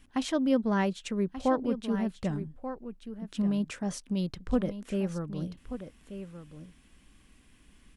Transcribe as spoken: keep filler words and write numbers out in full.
I shall be obliged to report what you have done, but you may trust me to put it favorably.